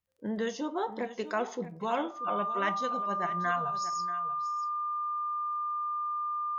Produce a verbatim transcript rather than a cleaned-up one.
De jove practicà el futbol a la platja de Pedernales.